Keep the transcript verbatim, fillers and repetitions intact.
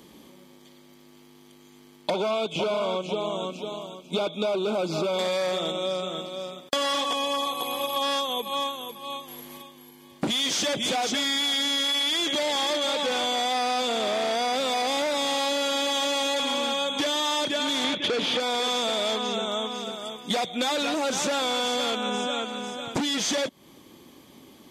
آقا جان یا ابن الحسن پیش طبیب آمدم درد میکشم یا ابن الحسن پیش